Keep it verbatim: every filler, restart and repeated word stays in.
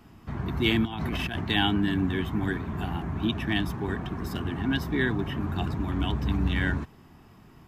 If the A M O C is shut down, then there's more uh, heat transport to the southern hemisphere, which can cause more melting there.